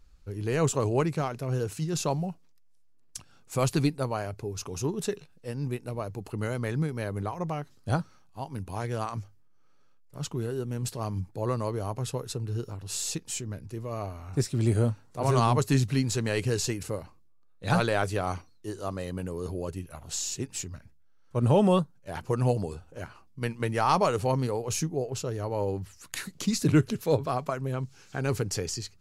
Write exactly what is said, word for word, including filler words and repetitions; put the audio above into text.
I lærer hos Røg Hurtig Karl, der havde jeg fire sommer. Første vinter var jeg på Skovsø Hotel. Anden vinter var jeg på Primera i Malmø med Erwin Lauterbach. Ja. Og min brækkede arm. Der skulle jeg eddermame stramme bollerne op i arbejdshøjde, som det hedder. Det var sindssygt, mand. Det var... Det skal vi lige høre. Der var noget arbejdsdisciplin, som jeg ikke havde set før. Ja. Der lærte jeg eddermame noget hurtigt. Det var sindssygt, mand. På den hårde måde? Ja, på den hårde måde, ja. Men, men jeg arbejdede for ham i over syv år, så jeg var jo kistelykkelig for at arbejde med ham. Han er jo fantastisk.